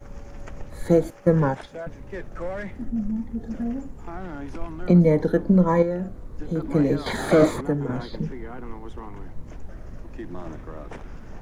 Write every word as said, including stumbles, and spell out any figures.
Feste Matte. In der dritten Reihe häkele ich feste Maschen.